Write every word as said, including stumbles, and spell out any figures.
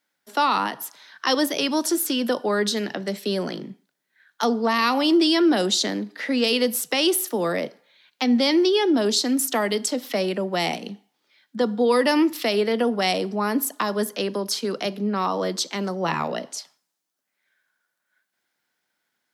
thoughts, I was able to see the origin of the feeling. Allowing the emotion created space for it, and then the emotion started to fade away. The boredom faded away once I was able to acknowledge and allow it.